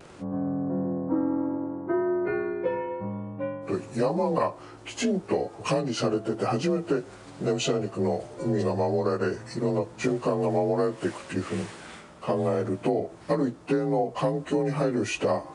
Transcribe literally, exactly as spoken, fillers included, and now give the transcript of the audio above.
山がきちんと管理されてて初めて南三陸の海が守られ、いろんな循環が守られていくというふうに考えると、ある一定の環境に配慮した